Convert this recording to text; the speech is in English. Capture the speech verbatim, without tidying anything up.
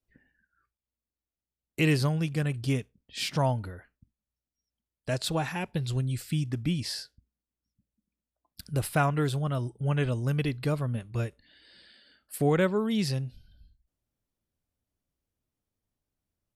it is only going to get stronger. That's what happens when you feed the beast. The founders want a, wanted a limited government, but for whatever reason,